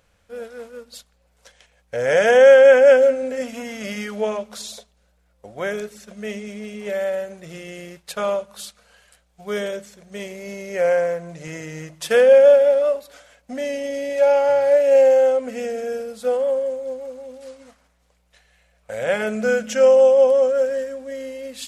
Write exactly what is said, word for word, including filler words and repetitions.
And he walks with me, and he talks with me, and he tells me I am his own. And the joy we